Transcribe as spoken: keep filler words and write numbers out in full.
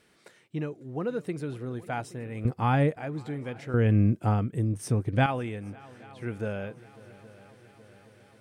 You know, one of the things that was really fascinating, I, I was doing venture in um, in Silicon Valley and sort of the